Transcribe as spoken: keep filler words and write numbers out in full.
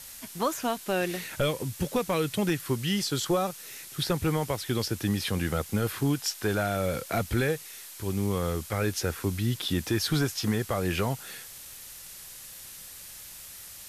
Bonsoir Paul. Alors pourquoi parle-t-on des phobies ce soir? Tout simplement parce que dans cette émission du vingt-neuf août, Stella appelait pour nous euh, parler de sa phobie qui était sous-estimée par les gens.